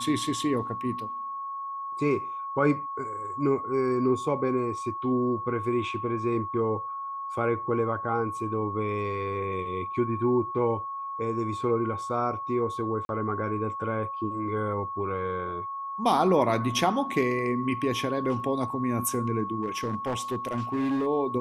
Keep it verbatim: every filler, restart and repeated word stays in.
Sì, sì, sì, ho capito. Sì, poi eh, no- eh, non so bene se tu preferisci per esempio fare quelle vacanze dove chiudi tutto e devi solo rilassarti o se vuoi fare magari del trekking eh, oppure... Ma allora, diciamo che mi piacerebbe un po' una combinazione delle due, cioè un posto tranquillo